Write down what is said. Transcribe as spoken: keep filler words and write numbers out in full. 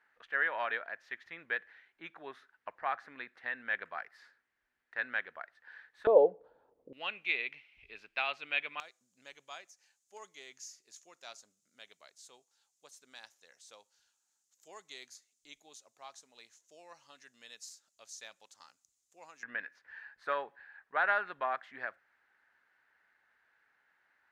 stereo audio at sixteen bit equals approximately ten megabytes. ten megabytes. So one gig is one thousand megabytes. four gigs is four thousand megabytes. So what's the math there? So four gigs equals approximately four hundred minutes of sample time. four hundred minutes. So right out of the box, you have